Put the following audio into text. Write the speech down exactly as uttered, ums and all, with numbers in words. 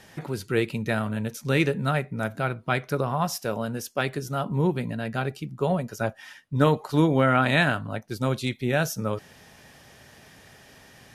bike was breaking down and it's late at night and I've got to bike to the hostel and this bike is not moving and I got to keep going because I have no clue where I am. Like there's no G P S in those.